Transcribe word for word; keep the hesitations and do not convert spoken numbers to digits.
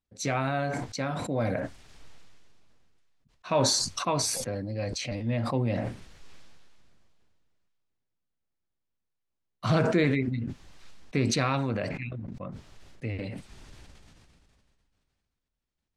家家户外的 house house 的那个前院后院。啊，对对对对，家务的家务活，对